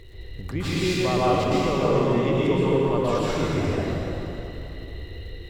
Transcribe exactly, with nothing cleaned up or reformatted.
গ্রীষ্মের বাতাস চন্দ্রপাত শুকিয়ে যায়।